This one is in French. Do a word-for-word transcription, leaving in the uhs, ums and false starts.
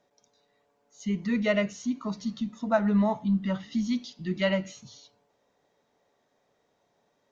Ces deux galaxies constituent probablement une paire physique de galaxies.